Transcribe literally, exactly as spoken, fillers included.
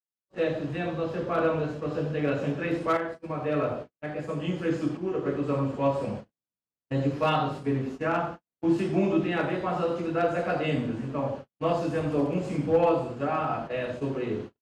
fizemos, nós separamos esse processo de integração em três partes. Uma delas é a questão de infraestrutura, para que os alunos possam, né, de fato, se beneficiar. O segundo tem a ver com as atividades acadêmicas. Então, nós fizemos alguns simpósios já é, sobre